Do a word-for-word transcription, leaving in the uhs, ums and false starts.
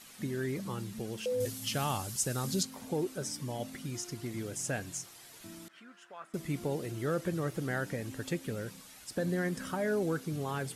theory on bullshit jobs, and I'll just quote a small piece to give you a sense. Huge swaths of people in Europe and North America in particular spend their entire working lives